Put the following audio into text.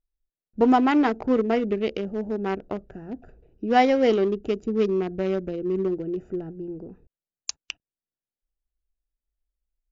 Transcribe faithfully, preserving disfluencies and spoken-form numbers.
Boma ma Nakuru mayudore e hoho mar okak ywayo welo nikech winy mabeyo beyo miluongo ni flamingo.